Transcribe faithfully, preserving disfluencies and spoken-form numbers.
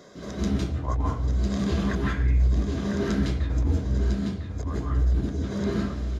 four, three, two, two, one.